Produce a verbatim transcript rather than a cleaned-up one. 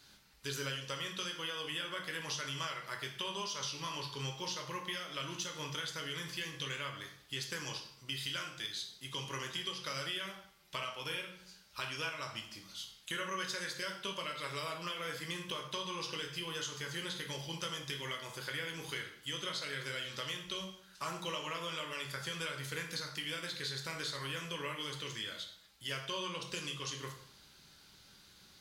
Desde el Ayuntamiento de Collado Villalba queremos animar a que todos asumamos como cosa propia la lucha contra esta violencia intolerable y estemos vigilantes y comprometidos cada día para poder ayudar a las víctimas. Quiero aprovechar este acto para trasladar un agradecimiento a todos los colectivos y asociaciones que conjuntamente con la Concejalía de Mujer y otras áreas del Ayuntamiento han colaborado en la organización de las diferentes actividades que se están desarrollando a lo largo de estos días, y a todos los técnicos y profesionales